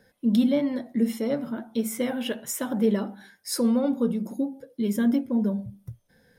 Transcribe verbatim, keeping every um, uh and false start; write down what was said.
Guylaine Lefebvre et Serge Sardella sont membres du groupe Les Indépendants.